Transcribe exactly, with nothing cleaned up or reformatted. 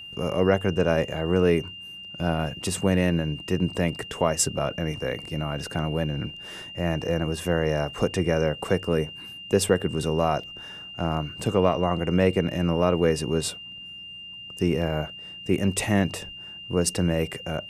a record that I, I really uh, just went in and didn't think twice about anything. You know, I just kind of went in, and, and it was very uh, put together quickly. This record was a lot, um, took a lot longer to make, and in a lot of ways it was the, uh, the intent was to make a,